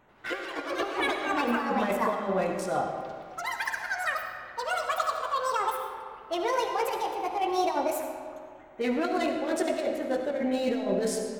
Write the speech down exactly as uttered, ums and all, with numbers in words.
My phone wakes up. They really, once I get to the third needle, this... They really, once I get to the third needle, this...